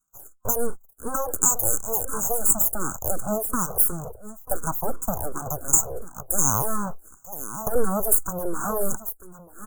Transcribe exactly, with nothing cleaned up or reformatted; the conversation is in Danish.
Men noget af det, jeg helt forstår en udfordring for den har brugt til at være det, og det er jo, det er jo noget, der springer meget ud.